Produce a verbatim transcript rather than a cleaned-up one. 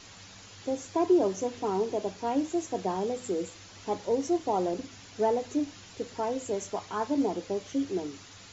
The study also found that the prices for dialysis had also fallen relative to prices for other medical treatment.